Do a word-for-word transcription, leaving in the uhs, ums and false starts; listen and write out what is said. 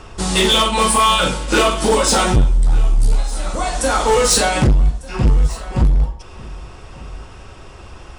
He love my van, love portion. What the ocean?